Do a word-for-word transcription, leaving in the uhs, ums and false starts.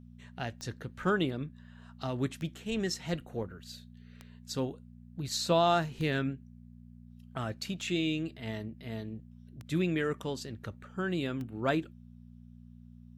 uh, to Capernaum, uh, which became his headquarters. So we saw him uh, teaching and and doing miracles in Capernaum right